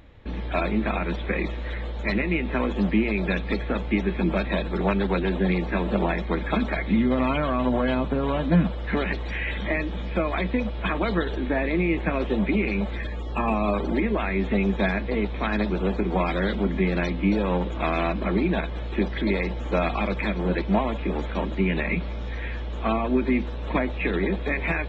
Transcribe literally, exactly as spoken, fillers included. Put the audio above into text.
uh, into outer space. And any intelligent being that picks up Beavis and Butthead would wonder whether there's any intelligent life worth contacting. You and I are on the way out there right now. Correct. And so I think, however, that any intelligent being uh, realizing that a planet with liquid water would be an ideal uh, arena to create the autocatalytic molecules called D N A uh, would be quite curious and have